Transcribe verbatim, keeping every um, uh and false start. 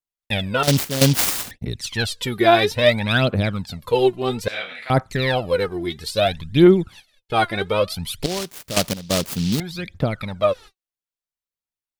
and nonsense. It's just two guys hanging out, having some cold ones, having a cocktail, whatever we decide to do, talking about some sports, talking about some music, talking about